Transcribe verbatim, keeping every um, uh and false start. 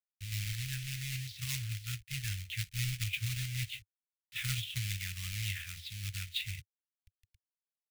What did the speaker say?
مامانم این انسان حضرت دیدم که اون دچار یک ترس و نگرانی حسین رو در چه